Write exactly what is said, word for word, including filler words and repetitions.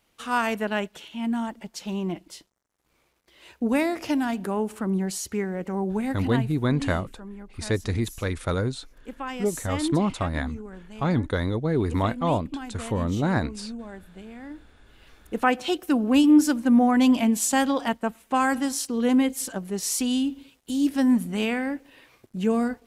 high that I cannot attain it. Where can I go from your spirit, or where and can I And when he went out, he said to his playfellows, "Look how smart I am. I am going away with my aunt to foreign lands. If I take the wings of the morning and settle at the farthest limits of the sea, even there, your